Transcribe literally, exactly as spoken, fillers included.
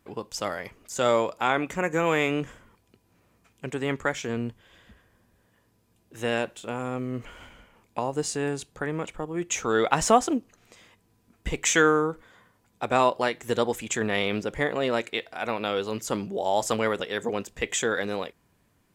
Whoops, sorry. So I'm kind of going under the impression that um, all this is pretty much probably true. I saw some picture about, like, the double feature names. Apparently, like, it, I don't know, it was on some wall somewhere with, like, everyone's picture, and then, like,